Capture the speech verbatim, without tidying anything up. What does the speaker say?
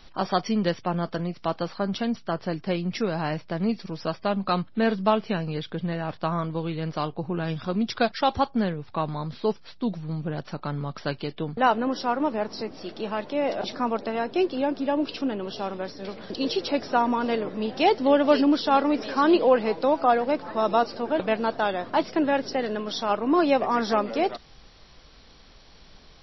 Ասացին դեսպանատնից պատասխան չեն ստացել, թե ինչու է Հայաստանից Ռուսաստան կամ Մերձբալթյան երկրներ արտահանվող իրենց ալկոհոլային խմիչքը շաբաթներով կամ ամսով ստուգվում վրացական մաքսակետում։ Լավ, նմուշարումը վերցրեցիք, իհարկե, ինչքան որ տեղյակ ենք, իրանք իրավունք չունեն նմուշարում վերցնելու։ Ինչի՞ չեք սահմանել մի կետ, որը որ նմուշարումից քանի օր հետո կարող եք բաց թողել բեռնատարը։ Այսինքն վերցրել են նմուշարումը եւ անժամկետ